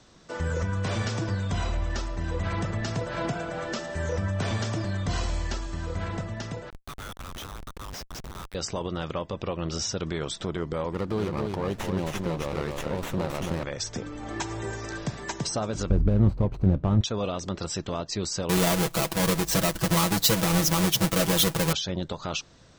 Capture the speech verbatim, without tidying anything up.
Slobodna Evropa, program za Srbiju, u studiju u Beogradu, Ivan Kojić i Miloš Teodorović. Ovo su najvažnije vesti. Savet za bezbednost opštine Pančevo razmatra situaciju u selu Jabuka. Porodica Ratka Mladića danas zvanično predlaže proglašenje tog haškog